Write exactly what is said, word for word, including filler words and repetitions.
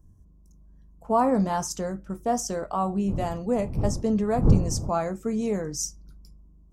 Choirmaster Professor Awie van Wyk has been directing this choir for years.